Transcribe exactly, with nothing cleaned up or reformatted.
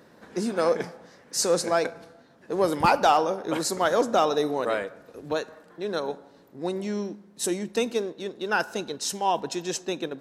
You know, so it's like, it wasn't my dollar, it was somebody else's dollar they wanted. Right. But, you know, when you, so you thinking, you're not thinking small, but you're just thinking